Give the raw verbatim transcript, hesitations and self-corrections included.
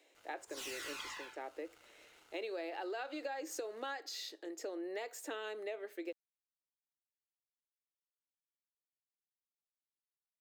That's going to be an interesting topic. Anyway, I love you guys so much. Until next time, never forget